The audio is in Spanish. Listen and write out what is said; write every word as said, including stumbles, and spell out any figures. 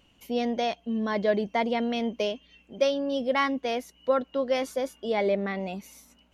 Desciende mayoritariamente de inmigrantes portugueses y alemanes.